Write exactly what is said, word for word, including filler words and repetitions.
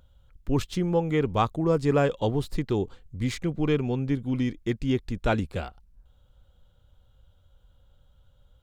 পশ্চিমবঙ্গের বাঁকুড়া জেলায় অবস্থিত বিষ্ণুপুরের মন্দিরগুলির এটি একটি তালিকা।